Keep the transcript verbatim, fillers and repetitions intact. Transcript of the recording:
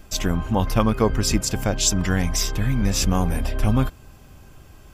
While Tomoko proceeds to fetch some drinks. During this moment, Tomoko